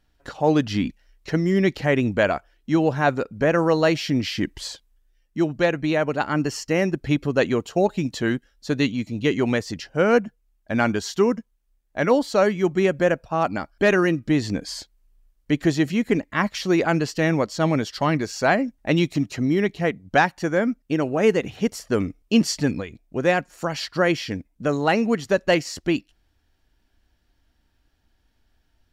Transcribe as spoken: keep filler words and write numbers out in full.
psychology, communicating better. You'll have better relationships. You'll better be able to understand the people that you're talking to so that you can get your message heard and understood. And also, you'll be a better partner, better in business. Because if you can actually understand what someone is trying to say and you can communicate back to them in a way that hits them instantly, without frustration, the language that they speak,